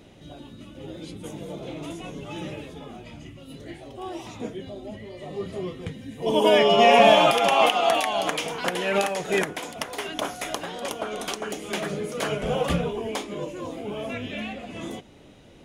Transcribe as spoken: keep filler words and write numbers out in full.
Se lleva Ojir.